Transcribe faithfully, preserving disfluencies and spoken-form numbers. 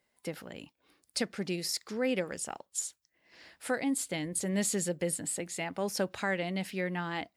effectively to produce greater results. For instance, and this is a business example, so pardon if you're not